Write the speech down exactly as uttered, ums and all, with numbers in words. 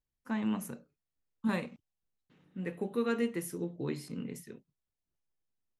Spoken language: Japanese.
使います。はい。で、コクが出てすごく美味しいんですよ。